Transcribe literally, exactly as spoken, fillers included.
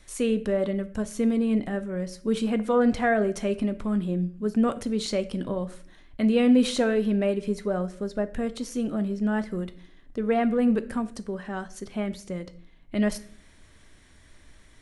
sea burden of parsimony and avarice, which he had voluntarily taken upon him, was not to be shaken off, and the only show he made of his wealth was by purchasing on his knighthood the rambling but comfortable house at Hampstead, and